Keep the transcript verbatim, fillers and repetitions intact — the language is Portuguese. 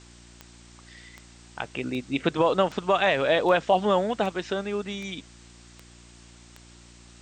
Aquele de futebol. Não, futebol. É, é, o é Fórmula um, tava pensando, e o de.